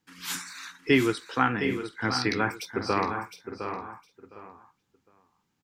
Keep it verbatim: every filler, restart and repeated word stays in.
He was planning, he was planning as he left the bar.